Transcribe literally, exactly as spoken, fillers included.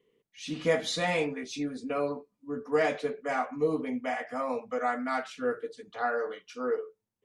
she kept saying that she was no regrets about moving back home, but I'm not sure if it's entirely true.